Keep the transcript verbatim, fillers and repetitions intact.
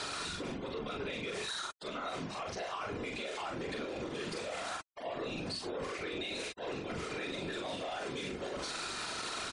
वो तो बंद रहेंगे, तो ना बाहर से आर्मी के आर्मी के लोगों को भेजूंगा और उनको ट्रेनिंग और उनको ट्रेनिंग दिलवाऊंगा आर्मी को।